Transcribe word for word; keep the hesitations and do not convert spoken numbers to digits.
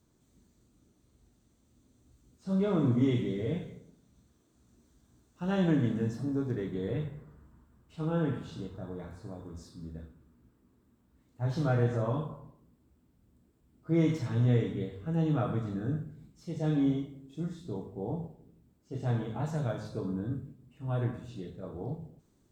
성경은 우리에게 하나님을 믿는 성도들에게 평안을 주시겠다고 약속하고 있습니다. 다시 말해서 그의 자녀에게 하나님 아버지는 세상이 줄 수도 없고 세상이 앗아갈 수도 없는 평화를 주시겠다고